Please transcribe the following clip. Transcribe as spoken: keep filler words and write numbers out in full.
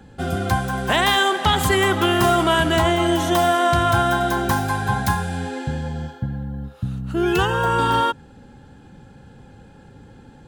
Impossible manège.